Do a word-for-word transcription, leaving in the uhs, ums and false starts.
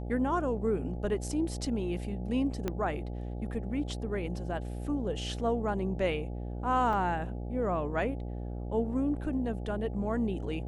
You're not Orun, but it seems to me if you lean to the right, you could reach the reins of that foolish, slow-running bay. Ah, you're all right. Orun couldn't have done it more neatly.